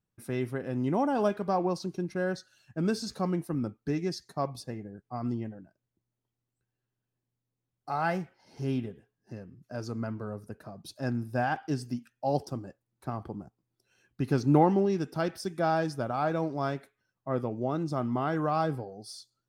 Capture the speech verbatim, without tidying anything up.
favorite. And you know what I like about Wilson Contreras? And this is coming from the biggest Cubs hater on the internet. I hated him as a member of the Cubs, and that is the ultimate compliment. Because normally the types of guys that I don't like are the ones on my rivals